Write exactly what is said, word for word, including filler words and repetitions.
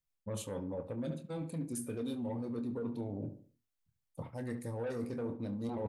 ما شاء الله. طب ما انت ممكن تستغلي الموهبة دي برضو في حاجة كهواية كده وتنميها